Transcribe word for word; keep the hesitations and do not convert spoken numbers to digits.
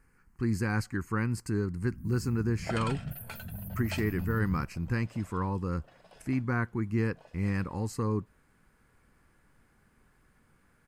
Please ask your friends to vi- listen to this show. Appreciate it very much. And thank you for all the feedback we get, and also